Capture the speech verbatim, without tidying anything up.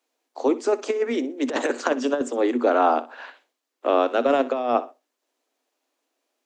こいつは警備員みたいな感じのやつもいるから、あなかなか